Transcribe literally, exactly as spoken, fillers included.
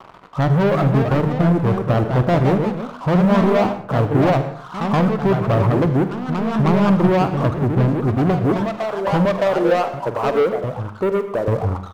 ᱟᱨᱦᱚᱸ ᱟᱹᱰᱤ ᱵᱟᱹᱲᱛᱤ ᱨᱳᱜᱽᱛᱟᱞ ᱴᱚᱴᱷᱟᱨᱮ ᱦᱚᱲᱢᱚ ᱨᱮᱭᱟᱜ ᱠᱟᱹᱣᱰᱤᱭᱟᱜ ᱟᱣᱩᱴᱯᱩᱴ ᱵᱟᱲᱦᱟᱣ ᱞᱟᱹᱜᱤᱫ ᱢᱟᱭᱟᱢ ᱨᱮᱭᱟᱜ ᱚᱠᱥᱤᱡᱮᱱ ᱤᱫᱤ ᱞᱟᱹᱜᱤᱫ ᱠᱷᱚᱢᱚᱛᱟ ᱨᱮᱭᱟᱜ ᱚᱵᱷᱟᱵᱽᱮ ᱯᱮᱨᱮᱡ ᱫᱟᱲᱮᱭᱟᱜᱼᱟ।